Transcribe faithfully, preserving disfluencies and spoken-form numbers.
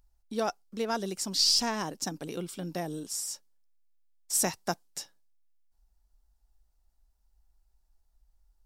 jag blev aldrig liksom kär till exempel i Ulf Lundells sätt att